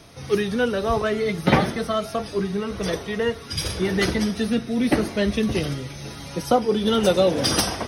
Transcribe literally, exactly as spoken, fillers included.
Original लगा हुआ है, ये एग्जॉस्ट के साथ सब ओरिजिनल कनेक्टेड है। ये देखें नीचे से पूरी सस्पेंशन चेंज है, ये सब ओरिजिनल लगा हुआ है।